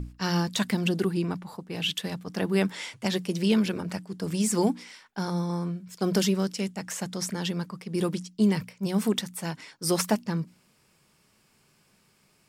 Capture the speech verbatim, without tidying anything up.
a čakám, že druhý ma pochopia, že čo ja potrebujem. Takže keď viem, že mám takúto výzvu um, v tomto živote, tak sa to snažím ako keby robiť inak. Neofúčať sa, zostať tam